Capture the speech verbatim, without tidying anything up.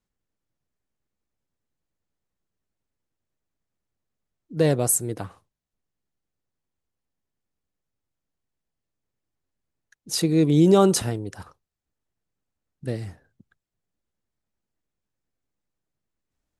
네, 맞습니다. 지금 이 년 차입니다. 네.